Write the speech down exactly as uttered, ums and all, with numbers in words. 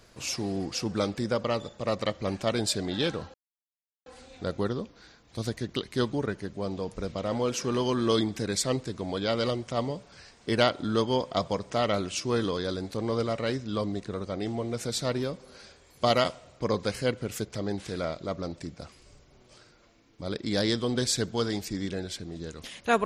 su, su plantita para, para trasplantar en semillero, ¿de acuerdo? Entonces, ¿qué, ¿qué ocurre? Que cuando preparamos el suelo, lo interesante, como ya adelantamos, era luego aportar al suelo y al entorno de la raíz los microorganismos necesarios para proteger perfectamente la, la plantita, ¿vale? Y ahí es donde se puede incidir en el semillero. Claro,